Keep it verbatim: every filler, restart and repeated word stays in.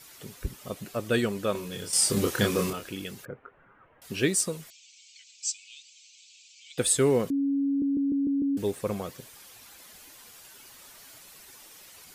Отдаем данные с бэкэнда на клиент как JSON. Это все был форматы.